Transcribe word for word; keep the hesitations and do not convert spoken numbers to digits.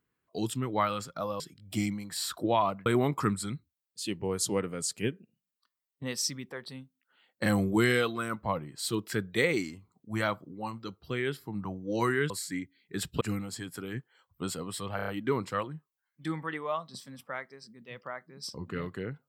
Ultimate Wireless L L C Gaming Squad. Play One Crimson. It's your boy Sweativest Kid. And it's C B thirteen. And we're LAN Party. So today, we have one of the players from the Warriors L L C is joining us here today for this episode. How are you doing, Charlie? Doing pretty well. Just finished practice. A good day of practice. Okay, okay.